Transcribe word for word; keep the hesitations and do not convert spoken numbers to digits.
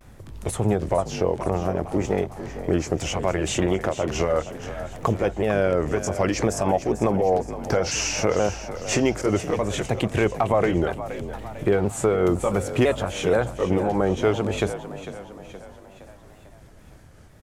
Dosłownie dwa, trzy okrążenia później mieliśmy też awarię silnika, także kompletnie wycofaliśmy samochód, no bo też silnik wtedy wprowadza się w taki tryb awaryjny, więc zabezpiecza się w pewnym momencie, żeby się